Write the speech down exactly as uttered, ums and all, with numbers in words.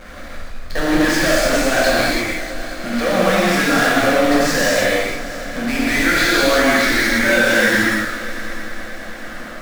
And we discussed this last week. The only reason I'm going to say the bigger story is because